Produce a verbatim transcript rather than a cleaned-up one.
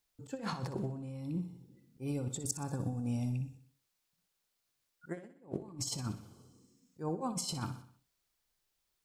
最好的五年，也有最差的五年。人有妄想，有妄想